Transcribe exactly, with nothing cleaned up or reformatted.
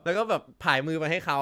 แล้วก็แบบผายมือไปให้เขา